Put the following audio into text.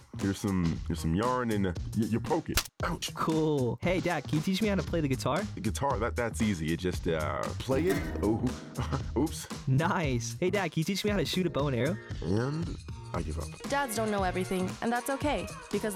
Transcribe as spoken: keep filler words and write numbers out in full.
Here's some here's some yarn and uh, y you poke it. Ouch. Cool. Hey, Dad, can you teach me how to play the guitar? The guitar, that that's easy. You just uh, play it. Oh, oops. Nice. Hey, Dad, can you teach me how to shoot a bow and arrow? And I give up. Dads don't know everything, and that's okay, because